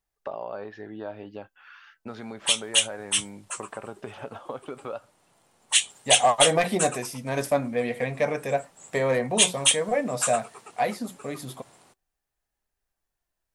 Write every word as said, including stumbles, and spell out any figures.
a ese viaje ya. No soy muy fan de viajar en, por carretera, la verdad. Ya, ahora imagínate, si no eres fan de viajar en carretera, peor en bus, aunque bueno, o sea, hay sus pros y sus contras.